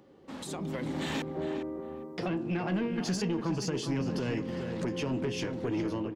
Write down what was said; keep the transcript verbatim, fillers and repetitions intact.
Something. I, now, I noticed in your conversation the other day with John Bishop when he was on a